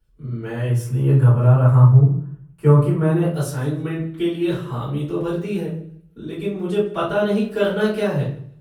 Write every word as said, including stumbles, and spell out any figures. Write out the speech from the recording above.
मैं इसलिए घबरा रहा हूँ क्योंकि मैंने असाइनमेंट के लिए हामी तो भर दी है, लेकिन मुझे पता नहीं करना क्या है।